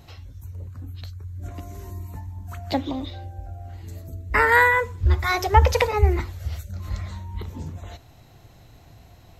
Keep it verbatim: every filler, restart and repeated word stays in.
Tamam. Ah, makanya cuma kecekalan na.